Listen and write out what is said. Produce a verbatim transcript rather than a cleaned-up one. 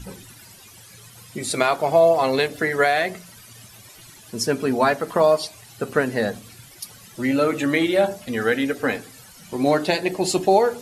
Use some alcohol on a lint-free rag and simply wipe across the print head. Reload your media and you're ready to print. For more technical support,